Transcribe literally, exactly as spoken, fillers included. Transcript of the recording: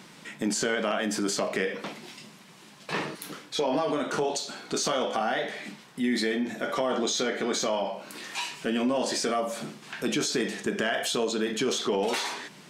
insert that into the socket. So I'm now going to cut the soil pipe using a cordless circular saw, and you'll notice that I've adjusted the depth so that it just goes